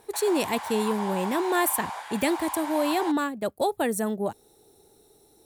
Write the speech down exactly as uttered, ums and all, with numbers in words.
Bauchi ne ake yin wainar masa. Idan ka taho yamma da ƙofar Zango